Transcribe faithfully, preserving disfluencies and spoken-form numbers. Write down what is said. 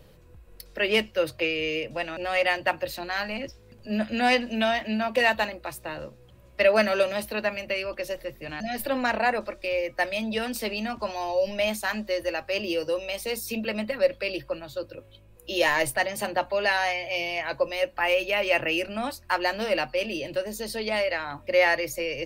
proyectos que, bueno, no eran tan personales, no, no, no, no queda tan empastado. Pero bueno, lo nuestro también te digo que es excepcional. Lo nuestro es más raro porque también John se vino como un mes antes de la peli o dos meses simplemente a ver pelis con nosotros y a estar en Santa Pola eh, a comer paella y a reírnos hablando de la peli. Entonces eso ya era crear ese...